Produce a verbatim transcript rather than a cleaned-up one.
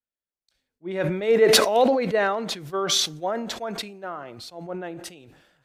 We have made it all the way down to verse one twenty-nine, Psalm one nineteen.